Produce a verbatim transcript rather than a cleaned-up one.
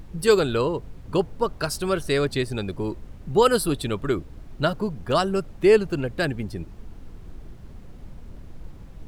ఉద్యోగంలో గొప్ప కస్టమర్ సేవ చేసినందుకు బోనస్ వచ్చినప్పుడు నాకు గాల్లో తేలుతున్నట్టు అనిపించింది.